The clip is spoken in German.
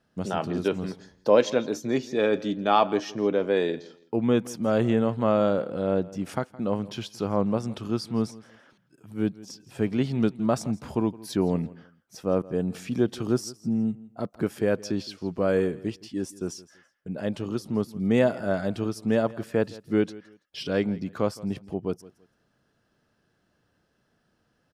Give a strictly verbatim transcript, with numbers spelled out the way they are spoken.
Na, wir dürfen Deutschland ist nicht, äh, die Nabelschnur der Welt. Um jetzt mal hier nochmal äh, die Fakten auf den Tisch zu hauen, Massentourismus wird verglichen mit Massenproduktion. Zwar werden viele Touristen abgefertigt, wobei wichtig ist, dass wenn ein Tourismus mehr, äh, ein Tourist mehr abgefertigt wird, steigen die Kosten nicht proportional.